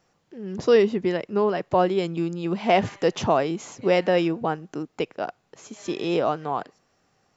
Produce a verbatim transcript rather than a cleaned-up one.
mm so it should be like no like poly and uni you have the choice whether you want to take a C_C_A or not